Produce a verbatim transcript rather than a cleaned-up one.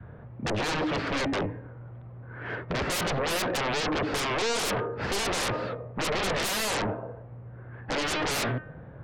begins to sleeping. The disciples went and woke him, saying, Lord, save us, we're going down. And he replied,